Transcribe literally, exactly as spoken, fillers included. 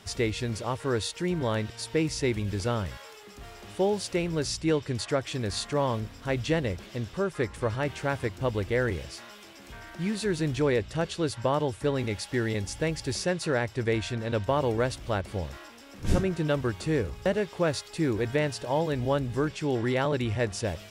stations offer a streamlined, space-saving design. Full stainless steel construction is strong, hygienic, and perfect for high-traffic public areas. Users enjoy a touchless bottle filling experience thanks to sensor activation and a bottle rest platform. Coming to number two. Meta Quest two Advanced All-in-One Virtual Reality Headset.